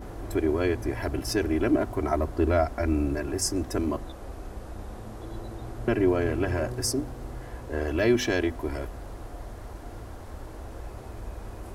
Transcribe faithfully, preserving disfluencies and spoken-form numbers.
في رواية حبل سري لم أكن على اطلاع أن الاسم تم. الرواية لها اسم لا يشاركها